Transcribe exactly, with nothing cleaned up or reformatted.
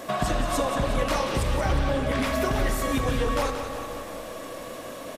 To the top of your longest ground, on your knees, don't wanna see you when you want.